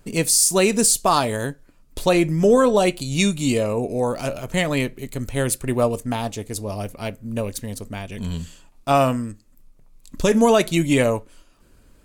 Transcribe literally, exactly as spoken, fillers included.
if Slay the Spire played more like Yu-Gi-Oh, or uh, apparently it, it compares pretty well with Magic as well. I've, I've no experience with Magic. Mm-hmm. Um, played more like Yu-Gi-Oh,